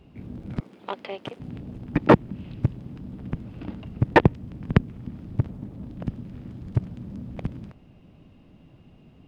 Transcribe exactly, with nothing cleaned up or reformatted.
I'll take it.